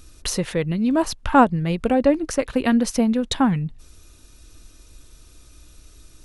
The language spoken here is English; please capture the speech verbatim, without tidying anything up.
Siffrin, and you must pardon me, but I don't exactly understand your tone.